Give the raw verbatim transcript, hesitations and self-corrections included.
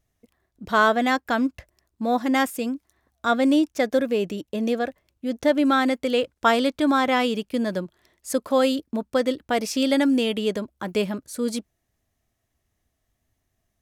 ഭാവന കംഠ്, മോഹന സിംഗ്, അവനി ചതുർവേദി എന്നിവർ യുദ്ധവിമാനത്തിലെ പൈലറ്റുമാരായിരിക്കുന്നതും സുഖോയി മുപ്പതിൽ പരിശീലനം നേടിയതും അദ്ദേഹം സൂചി